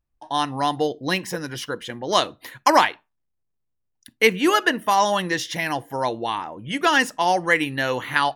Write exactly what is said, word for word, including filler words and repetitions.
on Rumble. Links in the description below. All right. If you have been following this channel for a while, you guys already know how